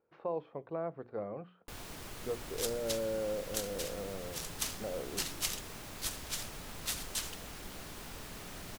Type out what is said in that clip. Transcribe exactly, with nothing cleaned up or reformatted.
Vals van Klaver trouwens. Dat, uh, uh, nou,